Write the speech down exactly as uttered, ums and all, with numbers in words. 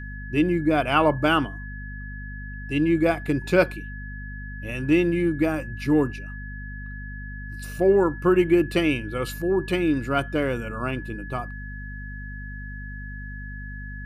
Then you got Alabama. Then you got Kentucky. And then you got Georgia. It's four pretty good teams. Those four teams right there that are ranked in the top